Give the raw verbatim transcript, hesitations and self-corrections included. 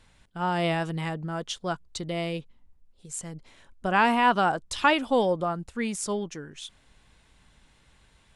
"I haven't had much luck today," he said, "but I have a tight hold on three soldiers."